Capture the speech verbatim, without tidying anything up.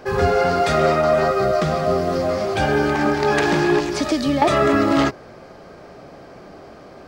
C'était du lait ?